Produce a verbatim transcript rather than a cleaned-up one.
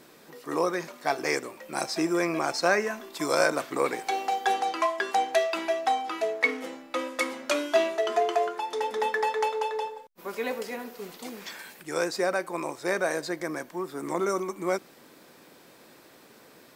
Flores Calero, nacido en Masaya, Ciudad de las Flores. ¿Por qué le pusieron Tuntún? Yo deseara conocer a ese que me puso. No le, no,